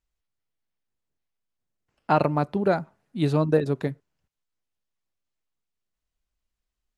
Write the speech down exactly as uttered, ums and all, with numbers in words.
Armatura. ¿Y eso dónde es o qué?